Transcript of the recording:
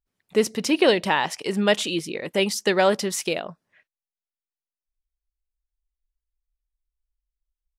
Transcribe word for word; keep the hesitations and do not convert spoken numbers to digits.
This particular task is much easier thanks to the relative scale.